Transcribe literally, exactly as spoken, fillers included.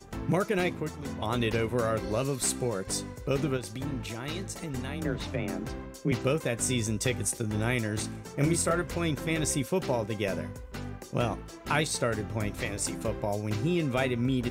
Mark and I quickly bonded over our love of sports, both of us being Giants and Niners fans. We both had season tickets to the Niners, and we started playing fantasy football together. Well, I started playing fantasy football when he invited me to